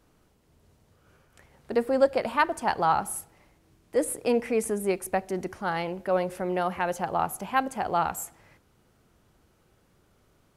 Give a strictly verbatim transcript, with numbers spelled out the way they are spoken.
But if we look at habitat loss, this increases the expected decline going from no habitat loss to habitat loss.